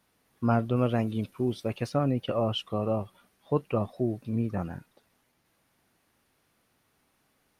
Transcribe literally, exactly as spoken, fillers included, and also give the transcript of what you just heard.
مردم رنگین پوست و کسانی که آشکارا خود را خوب می‌دانند